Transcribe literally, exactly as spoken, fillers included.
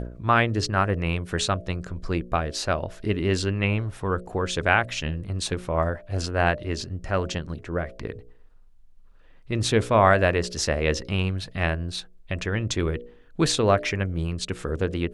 Mind is not a name for something complete by itself. It is a name for a course of action insofar as that is intelligently directed. Insofar, that is to say, as aims, ends, enter into it, with selection of means to further the